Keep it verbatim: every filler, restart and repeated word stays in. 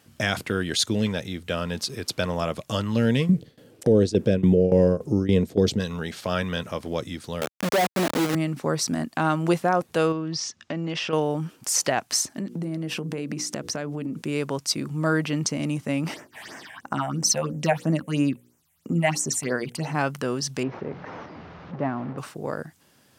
after your schooling that you've done, it's it's been a lot of unlearning, or has it been more reinforcement and refinement of what you've learned? Definitely reinforcement. Um, without those initial steps, the initial baby steps, I wouldn't be able to merge into anything. Um, so definitely necessary to have those basics down before